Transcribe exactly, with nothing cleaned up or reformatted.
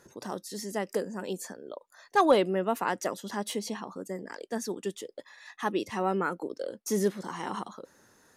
葡萄就是再更上一层楼，但我也没办法讲出它确切好喝在哪里，但是我就觉得它比台湾麻古的芝芝葡萄还要好喝。